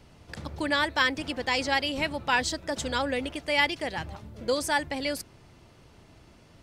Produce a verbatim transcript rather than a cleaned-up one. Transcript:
कुणाल पांडे की बताई जा रही है वो पार्षद का चुनाव लड़ने की तैयारी कर रहा था। दो साल पहले उस